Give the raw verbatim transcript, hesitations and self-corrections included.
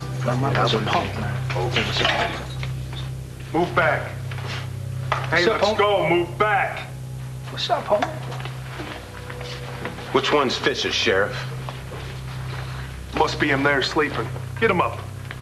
That's a punk, man. Move back. Hey, let's up, go. Move back. What's up, homie? Which one's Fisher, Sheriff? Must be him there sleeping. Get him up.